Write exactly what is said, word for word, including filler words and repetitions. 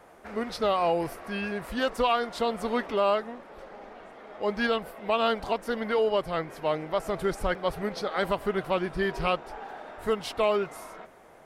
Münchner aus, die vier zu eins schon zurücklagen und die dann Mannheim trotzdem in die Overtime zwangen. Was natürlich zeigt, was München einfach für eine Qualität hat, für einen Stolz.